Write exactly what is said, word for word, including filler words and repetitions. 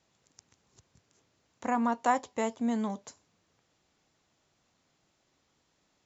промотать пять минут